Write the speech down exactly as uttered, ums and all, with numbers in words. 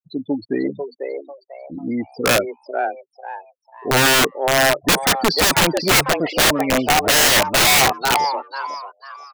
som tog sig in i Israel. Och det är faktiskt så att den kristna församlingen var